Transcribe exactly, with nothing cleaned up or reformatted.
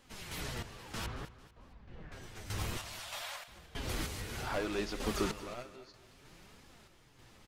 Raio laser por todos lados.